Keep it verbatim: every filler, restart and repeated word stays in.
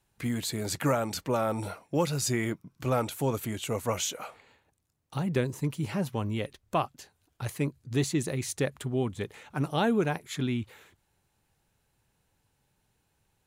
Putin's grand plan. What has he planned for the future of Russia? I don't think he has one yet, but I think this is a step towards it. And I would actually